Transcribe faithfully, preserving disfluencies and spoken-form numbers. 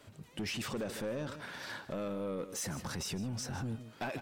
de chiffre d'affaires. Euh, c'est impressionnant ça. Ah,